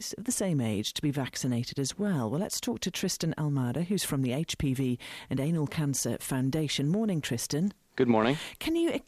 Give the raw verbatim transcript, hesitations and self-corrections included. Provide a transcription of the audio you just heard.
of the same age to be vaccinated as well. Well, let's talk to Tristan Almada, who's from the H P V and Anal Cancer Foundation. Morning, Tristan. Good morning. Can you